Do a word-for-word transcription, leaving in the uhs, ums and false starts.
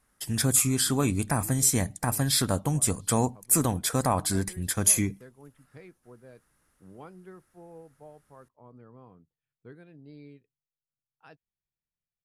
停车区是位于大分县大分市的东九州自动车道之停车区。